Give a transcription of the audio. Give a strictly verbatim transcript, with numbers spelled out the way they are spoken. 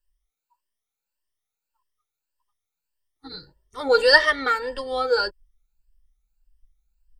嗯，我觉得还蛮多的。